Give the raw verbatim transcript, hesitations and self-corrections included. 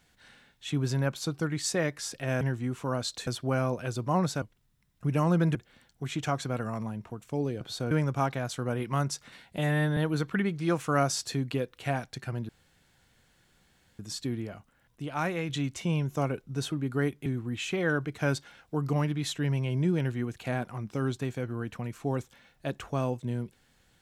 She was in episode thirty-six, an interview for us too, as well as a bonus episode. We'd only been doing where she talks about her online portfolio. So doing the podcast for about eight months, and it was a pretty big deal for us to get Kat to come into the studio. The I A G team thought it, this would be great to reshare because we're going to be streaming a new interview with Kat on Thursday, February twenty-fourth at twelve noon.